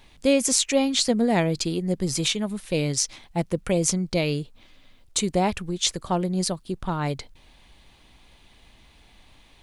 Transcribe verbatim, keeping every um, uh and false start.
There is a strange similarity in the position of affairs at the present day to that which the colonies occupied.